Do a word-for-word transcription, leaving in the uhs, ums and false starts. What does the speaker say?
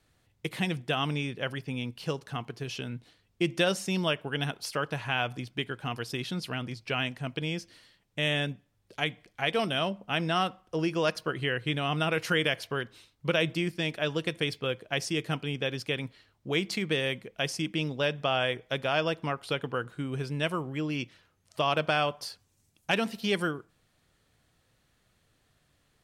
It kind of dominated everything and killed competition. It does seem like we're going to start to have these bigger conversations around these giant companies. And I I don't know. I'm not a legal expert here. You know, I'm not a trade expert. But I do think I look at Facebook. I see a company that is getting way too big. I see it being led by a guy like Mark Zuckerberg, who has never really thought about. I don't think he ever.